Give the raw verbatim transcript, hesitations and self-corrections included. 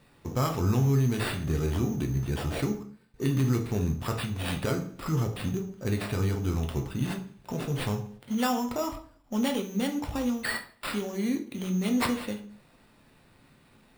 Par l'envolumétrie des réseaux, des médias sociaux, et le développement de pratiques digitales plus rapides à l'extérieur de l'entreprise qu'en son sein. Là encore, on a les mêmes croyances qui ont eu les mêmes effets.